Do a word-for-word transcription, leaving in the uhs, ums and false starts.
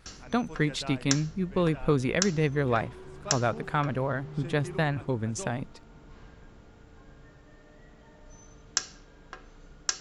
"Don't preach, Deacon. You bully Posey every day of your life," called out the Commodore, who just then hove in sight.